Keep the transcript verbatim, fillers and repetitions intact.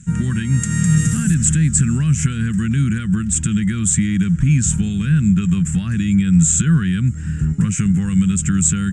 Reporting, the United States and Russia have renewed efforts to negotiate a peaceful end to the fighting in Syria. Russian Foreign Minister Sergei